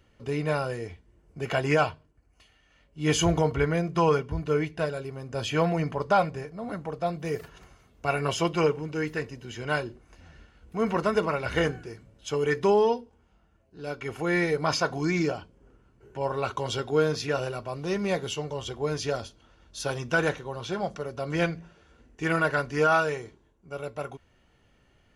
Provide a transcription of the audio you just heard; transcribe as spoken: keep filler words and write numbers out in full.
proteína de, de calidad. Y es un complemento desde el punto de vista de la alimentación muy importante, no muy importante para nosotros desde el punto de vista institucional, muy importante para la gente, sobre todo la que fue más sacudida por las consecuencias de la pandemia, que son consecuencias sanitarias que conocemos, pero también tiene una cantidad de, de repercusiones.